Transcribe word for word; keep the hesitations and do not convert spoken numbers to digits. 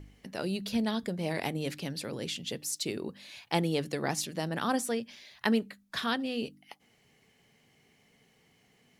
though. You cannot compare any of Kim's relationships to any of the rest of them. And honestly, I mean, Kanye